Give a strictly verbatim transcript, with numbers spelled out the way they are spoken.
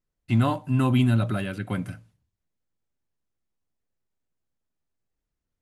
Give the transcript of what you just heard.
Si no, no vine a la playa, haz de cuenta.